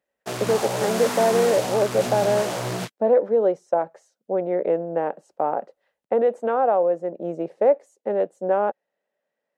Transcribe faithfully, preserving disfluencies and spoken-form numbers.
if I could timed it better, it would get better. But it really sucks when you're in that spot. And it's not always an easy fix, and it's not